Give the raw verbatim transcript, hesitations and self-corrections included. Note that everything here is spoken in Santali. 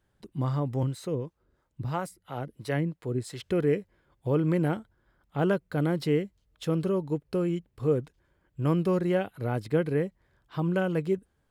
ᱢᱚᱦᱟᱵᱚᱸᱝᱥᱚ ᱵᱷᱟᱥ ᱟᱨ ᱡᱟᱤᱱ ᱯᱚᱨᱤᱥᱤᱥᱴ ᱨᱮ ᱚᱞ ᱢᱮᱱᱟᱜ ᱟᱞᱟᱹᱠ ᱠᱟᱱᱟ ᱡᱮ ᱪᱚᱱᱫᱨᱚ ᱜᱩᱯᱛᱚ ᱤᱡ ᱯᱷᱟᱹᱫᱽ ᱱᱚᱱᱫᱚ ᱨᱮᱭᱟᱜ ᱨᱟᱡᱽᱜᱟᱲ ᱨᱮ ᱦᱟᱢᱞᱟ ᱞᱟᱹᱜᱤᱫ